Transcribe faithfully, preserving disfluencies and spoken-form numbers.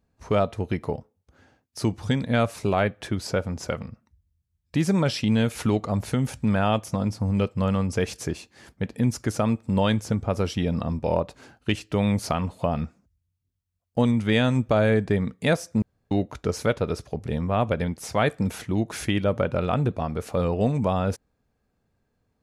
Puerto Rico, zu Prinair Flight zweihundertsiebenundsiebzig. Diese Maschine flog am fünften März neunzehnhundertneunundsechzig mit insgesamt neunzehn Passagieren an Bord Richtung San Juan. Und während bei dem ersten Flug das Wetter das Problem war, bei dem zweiten Flug Fehler bei der Landebahnbefeuerung war es